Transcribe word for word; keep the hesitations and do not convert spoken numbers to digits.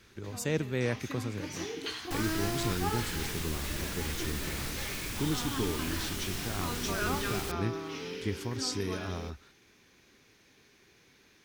Serve a che cosa serve? Io trovo che la ragazza che sta volando per centrale, come si può una società occidentale che forse ha